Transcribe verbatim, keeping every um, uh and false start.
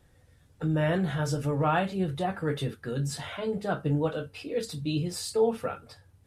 A man has a variety of decorative goods hanged up in what appears to be his storefront.